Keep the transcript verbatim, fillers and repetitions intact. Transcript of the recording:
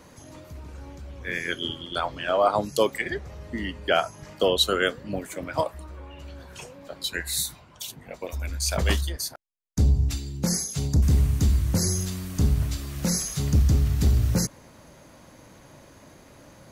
el, la humedad baja un toque y ya todo se ve mucho mejor. Entonces, mira por lo menos esa belleza.